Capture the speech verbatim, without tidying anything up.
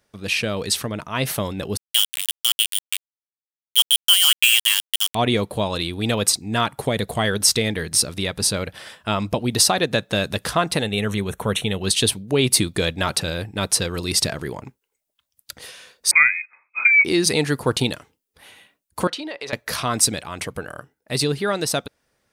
of the show is from an iPhone that was audio quality. We know it's not quite acquired standards of the episode, um, but we decided that the the content in the interview with Cortina was just way too good not to not to release to everyone. So, is Andrew Cortina? Cortina is a consummate entrepreneur. As you'll hear on this episode,